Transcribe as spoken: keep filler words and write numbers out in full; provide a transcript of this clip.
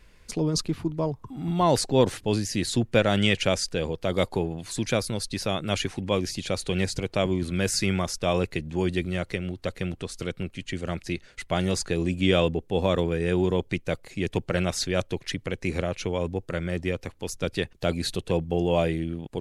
slovenský futbal? Mal skôr v pozícii supera nečastého, tak ako v súčasnosti sa naši futbalisti často nestretávajú s Messim a stále keď dôjde k nejakému takémuto stretnutí, či v rámci španielskej ligy alebo pohárovej Európy, tak je to pre nás sviatok, či pre tých hráčov alebo pre médiá, tak v podstate takisto to bolo aj